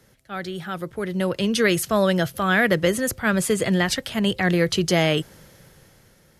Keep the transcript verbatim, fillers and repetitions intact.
Gardaí have reported no injuries following a fire at a business premises in Letterkenny earlier today.